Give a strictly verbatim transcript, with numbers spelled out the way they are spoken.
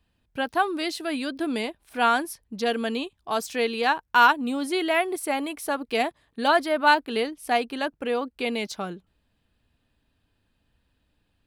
प्रथम विश्व युद्धमे फ्रांस, जर्मनी, ऑस्ट्रेलिया आ न्यूजीलैंड सैनिकसबकेँ लऽ जयबाक लेल साइकिलक प्रयोग कयने छल।